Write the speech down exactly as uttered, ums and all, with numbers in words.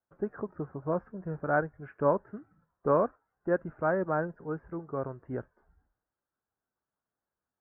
Artikel zur Verfassung der Vereinigten Staaten dar, der die freie Meinungsäußerung garantiert.